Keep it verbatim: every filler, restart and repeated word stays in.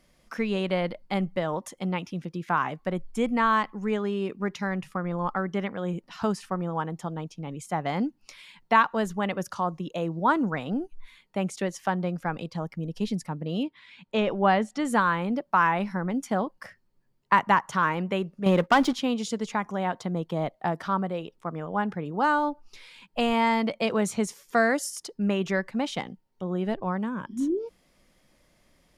created and built in nineteen fifty-five, but it did not really return to Formula One, or didn't really host Formula One until nineteen ninety-seven. That was when it was called the A one ring, thanks to its funding from a telecommunications company. It was designed by Herman Tilke. At that time, they made a bunch of changes to the track layout to make it accommodate Formula One pretty well. And it was his first major commission, believe it or not. Mm-hmm.